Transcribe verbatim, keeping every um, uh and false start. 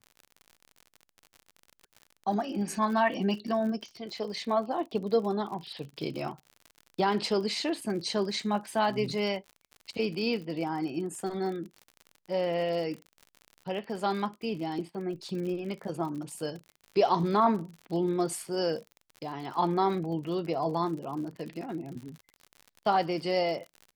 Ama insanlar emekli olmak için çalışmazlar ki, bu da bana absürt geliyor. Yani çalışırsın, çalışmak Hı hı. sadece şey değildir yani insanın, eee, para kazanmak değil yani insanın kimliğini kazanması, bir anlam bulması, yani anlam bulduğu bir alandır, anlatabiliyor muyum? Hı hı. Sadece